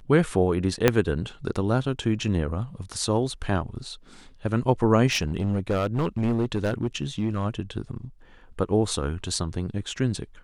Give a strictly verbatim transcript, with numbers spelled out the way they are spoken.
Wherefore it is evident that the latter two genera of the soul's powers have an operation in regard not merely to that which is united to them, but also to something extrinsic.